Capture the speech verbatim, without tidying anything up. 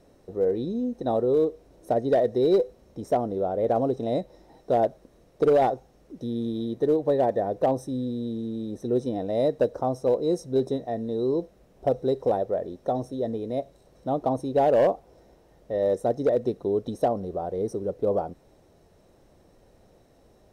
library ကျွန်တော်တို့စာကြည့်လိုက်အသေးဒီစောင့်နေပါတယ်ဒါမှမဟုတ်လို့ရှင်လဲသူကသူတို့ကဒီသူတို့အဖွဲ့ကဒါကောင်စီဆိုလို့ရှိရင်လဲ the council is building a new public library ကောင်စီအနေနဲ့เนาะကောင်စီကတော့အဲစာကြည့်တဲ့အသေးကိုတည်ဆောက်နေပါတယ်ဆိုပြီးတော့ပြောပါမယ်